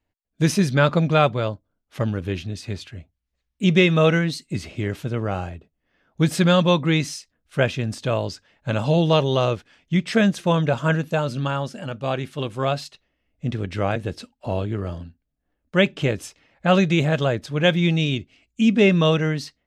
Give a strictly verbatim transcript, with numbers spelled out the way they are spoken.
This is Malcolm Gladwell from Revisionist History. eBay Motors is here for the ride. With some elbow grease, fresh installs, and a whole lot of love, you transformed one hundred thousand miles and a body full of rust into a drive that's all your own. Brake kits, L E D headlights, whatever you need, eBay Motors